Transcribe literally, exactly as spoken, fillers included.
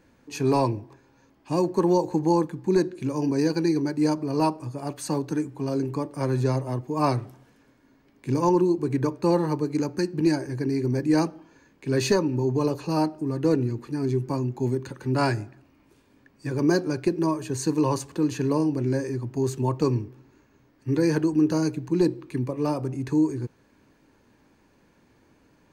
Chelong. Hau kerwak kubor ke pulit kila ong bayak ni ke mediap lalap ke arp sautrik kula lingkot arajar arpuar. Kila ong ru bagi doktor ha bagi lapet benia ya kani ke mediap kila syam bau bola klat uladon yo kunyang jumpang covid kat kendai. Ya ke med lakit no ke civil hospital Chelong ban le ke post mortem. Ndai haduk mentah ki pulit ki empat la bad itu